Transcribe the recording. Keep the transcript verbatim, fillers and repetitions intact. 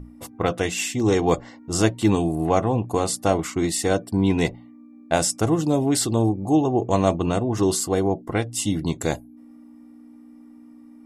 Протащила его, закинув в воронку, оставшуюся от мины. Осторожно высунув голову, он обнаружил своего противника.